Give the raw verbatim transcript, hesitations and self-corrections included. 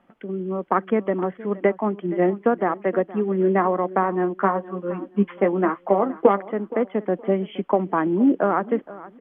un pachet de măsuri de contingență de a pregăti Uniunea Europeană în cazul lipsei unui acord, cu accent pe cetățeni și companii. Acest